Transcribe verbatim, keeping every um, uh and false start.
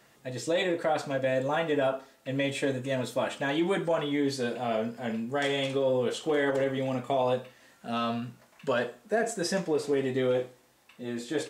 I just laid it across my bed, lined it up, and made sure that the end was flush. Now you would want to use a, a, a right angle or a square, whatever you want to call it, um, but that's the simplest way to do it, is just